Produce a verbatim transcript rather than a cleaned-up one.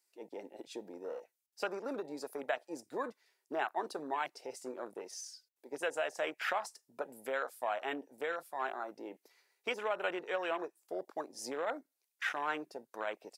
again, it should be there. So the limited user feedback is good. Now, onto my testing of this. Because as I say, trust but verify, and verify I did. Here's a ride that I did early on with four point oh, trying to break it.